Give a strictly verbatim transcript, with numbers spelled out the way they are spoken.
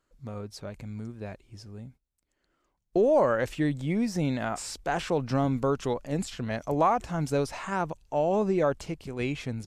mode so I can move that easily. Or if you're using a special drum virtual instrument, a lot of times those have all the articulations